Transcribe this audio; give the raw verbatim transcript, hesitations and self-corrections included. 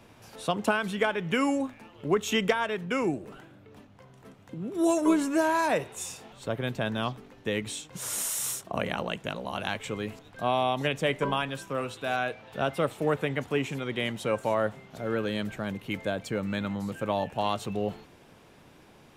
Sometimes you gotta do what you gotta do. What was that? Second and ten now. Diggs. Oh, yeah, I like that a lot, actually. Uh, I'm going to take the minus throw stat. That's our fourth incompletion of the game so far. I really am trying to keep that to a minimum if at all possible.